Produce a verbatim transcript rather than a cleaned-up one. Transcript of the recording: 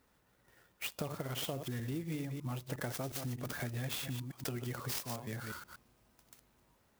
что хорошо для Ливии, может оказаться неподходящим в других условиях.